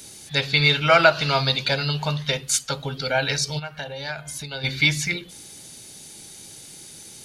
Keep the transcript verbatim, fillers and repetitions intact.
Definir lo latinoamericano en un contexto cultural es una tarea si no difícil,